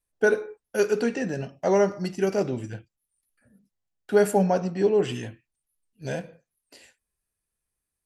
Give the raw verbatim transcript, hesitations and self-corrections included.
Pera, eu, eu tô entendendo. Agora me tira outra dúvida. Tu é formado em biologia, né?